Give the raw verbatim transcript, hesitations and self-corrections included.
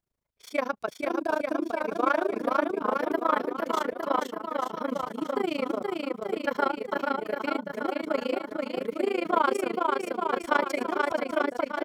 ह्यः पश्यं दातुं परिवारं परिवारं आगतवान् श्रुत्वा अहं भीत एव इतः गते दिनद्वये गृहे एव आसं तथा च